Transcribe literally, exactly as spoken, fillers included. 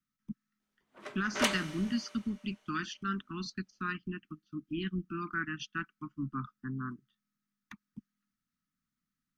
Klasse der Bundesrepublik Deutschland ausgezeichnet und zum Ehrenbürger der Stadt Offenbach ernannt.